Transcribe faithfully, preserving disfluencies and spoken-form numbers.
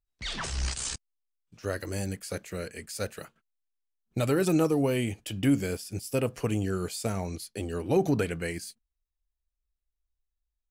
drag them in, et cetera, et cetera. Now there is another way to do this. Instead of putting your sounds in your local database,